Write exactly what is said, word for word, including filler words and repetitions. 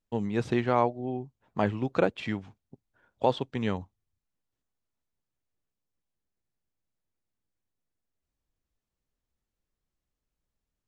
gastronomia seja algo mais lucrativo. Qual a sua opinião?